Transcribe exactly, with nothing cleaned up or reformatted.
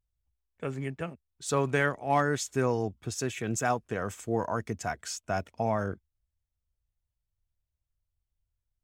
doesn't get done. So there are still positions out there for architects that are